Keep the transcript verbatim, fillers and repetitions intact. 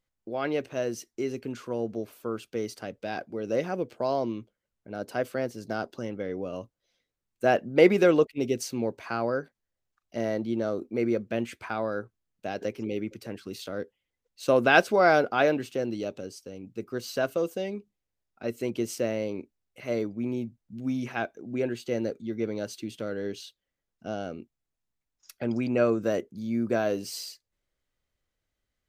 Juan Yepez is a controllable first base type bat where they have a problem. And now Ty France is not playing very well. That maybe they're looking to get some more power and, you know, maybe a bench power bat that can maybe potentially start. So that's where I, I understand the Yepez thing. The Graceffo thing, I think, is saying, hey, we need, we have, we understand that you're giving us two starters. Um, and we know that you guys